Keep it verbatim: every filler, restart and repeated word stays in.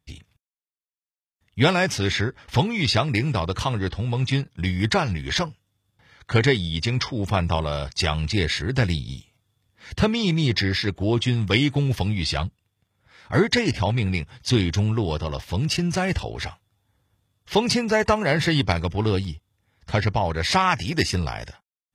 题。原来此时冯玉祥领导的抗日同盟军屡战屡胜，可这已经触犯到了蒋介石的利益，他秘密指示国军围攻冯玉祥，而这条命令最终落到了冯钦哉头上。冯钦哉当然是一百个不乐意，他是抱着杀敌的心来的，